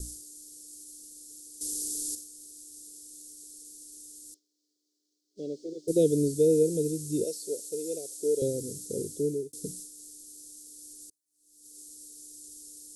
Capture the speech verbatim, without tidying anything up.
انا كده كده بالنسبه لي ريال مدريد دي اسوأ فريق يلعب كوره، يعني انت بتقول ايه؟